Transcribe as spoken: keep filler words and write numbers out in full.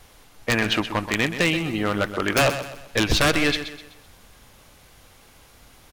En el subcontinente indio en la actualidad, el sari es